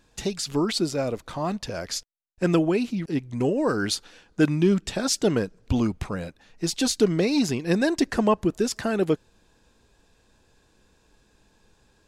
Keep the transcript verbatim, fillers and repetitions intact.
takes verses out of context, and the way he ignores the New Testament blueprint is just amazing. And then to come up with this kind of a